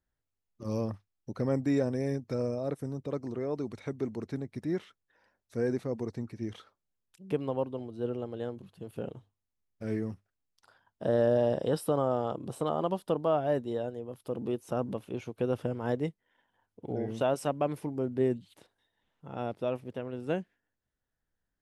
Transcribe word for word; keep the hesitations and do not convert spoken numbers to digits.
اه. وكمان دي يعني ايه، انت عارف ان انت راجل رياضي وبتحب البروتين الكتير، فهي دي فيها بروتين كتير. الجبنة برضو الموتزاريلا مليانة بروتين فعلا. ايوه. آه يا اسطى، انا بس انا انا بفطر بقى عادي يعني، بفطر بيض ساعات بفقشه كده فاهم عادي. ايوه. وساعات ساعات بعمل فول بالبيض. آه بتعرف بيتعمل ازاي؟